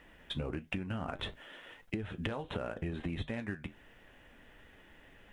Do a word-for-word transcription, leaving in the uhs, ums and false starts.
noted do not. If delta is the standard